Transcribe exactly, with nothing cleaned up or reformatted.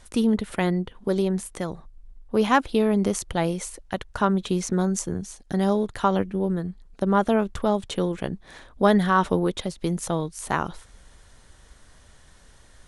esteemed friend William Still. We have here in this place, at Comegys Munson's, an old coloured woman, the mother of twelve children, one half of which has been sold south.